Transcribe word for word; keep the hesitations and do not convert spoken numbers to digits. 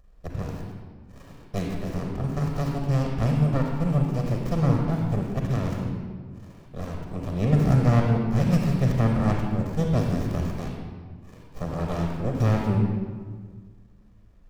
Chúng ta trong cái ấy nó được cái nguồn cái cái màu đó từ cái màu là còn nếu mình ăn ra thấy cái cái phần ăn một cái là cái phần còn ở đây nó ra thì